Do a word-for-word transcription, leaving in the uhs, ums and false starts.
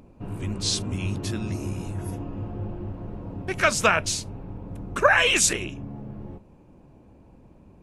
convince me to leave. Because that's crazy!